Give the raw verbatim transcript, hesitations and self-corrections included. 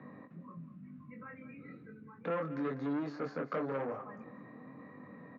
торт для дениса соколова.